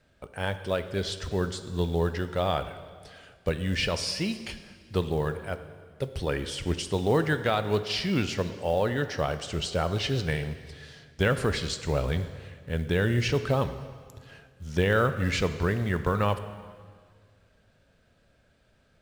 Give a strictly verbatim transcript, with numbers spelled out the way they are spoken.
Act like this towards the Lord your God. But you shall seek the Lord at the place which the Lord your God will choose from all your tribes to establish his name, there for his dwelling, and there you shall come. There you shall bring your burnt off